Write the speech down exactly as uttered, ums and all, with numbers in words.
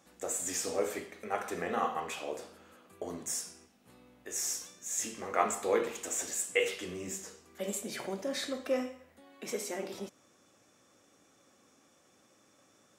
dass er sich so häufig nackte Männer anschaut. Und es sieht man ganz deutlich, dass er das echt genießt. Wenn ich es nicht runterschlucke, ist es ja eigentlich nicht